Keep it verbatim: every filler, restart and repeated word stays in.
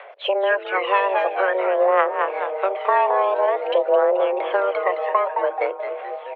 She moved her hands upon her lap, and finally lifted one and held her throat with it.